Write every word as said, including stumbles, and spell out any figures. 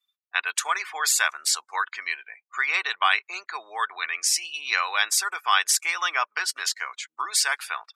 and a twenty-four seven support community. Created by Inc award-winning C E O and certified scaling-up business coach Bruce Eckfeldt.